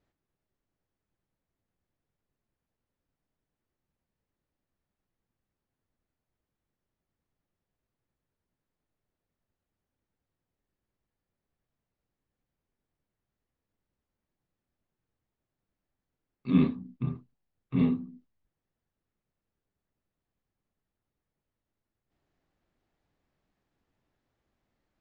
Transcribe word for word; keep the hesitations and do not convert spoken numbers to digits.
Hm, hm, hm.